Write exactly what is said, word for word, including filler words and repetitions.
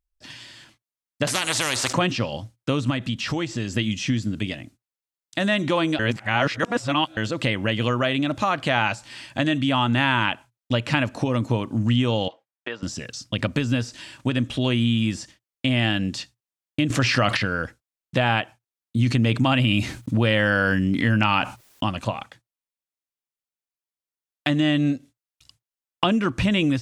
That's not necessarily sequential. Those might be choices that you choose in the beginning. And then going, there's, okay, regular writing in a podcast. And then beyond that, like kind of quote unquote real businesses, like a business with employees and infrastructure that you can make money where you're not on the clock. And then underpinning this